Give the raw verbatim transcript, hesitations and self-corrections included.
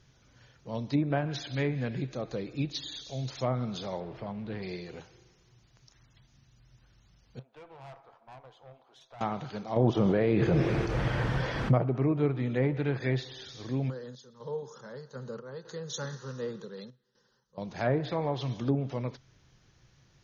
Want die mens meende niet dat hij iets ontvangen zou van de Heere. Een dubbelhartig man is ongestadig in al zijn wegen. Maar de broeder die nederig is, roemen in zijn hoogheid en de rijke in zijn vernedering. Want hij zal als een bloem van het